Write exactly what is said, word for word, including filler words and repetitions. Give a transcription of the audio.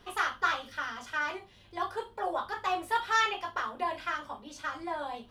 ไอ้สาบไต่ขาฉันแล้วคือปลวกก็เต็มเสื้อผ้าในกระเป๋าเดินทางของดิฉันเลย